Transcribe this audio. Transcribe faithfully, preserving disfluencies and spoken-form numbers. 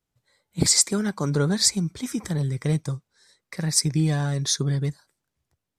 Existía una controversia implícita en el decreto, que residía en su brevedad.